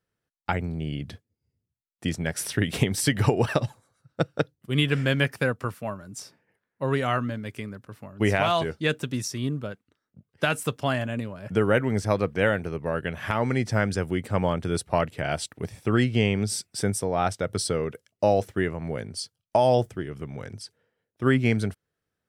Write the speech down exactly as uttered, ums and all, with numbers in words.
I need these next three games to go well. We need to mimic their performance, or we are mimicking their performance. We have well, to. Yet to be seen, but that's the plan anyway. The Red Wings held up their end of the bargain. How many times have we come on to this podcast with three games since the last episode? All three of them wins. All three of them wins. Three games in